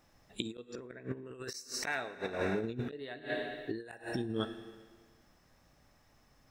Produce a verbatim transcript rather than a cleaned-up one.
y otro gran número de estados de la Unión Imperial, Latino,